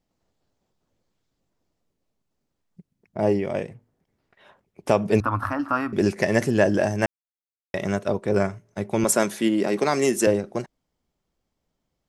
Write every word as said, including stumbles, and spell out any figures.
ايوه ايوه. طب انت متخيل طيب الكائنات اللي اللي هناك، كائنات او كده، هيكون مثلا في هيكون عاملين ازاي، هيكون